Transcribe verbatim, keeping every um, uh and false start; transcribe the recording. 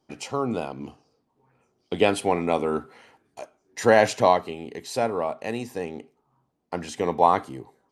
to turn them against one another, trash talking, et cetera, anything, I'm just going to block you.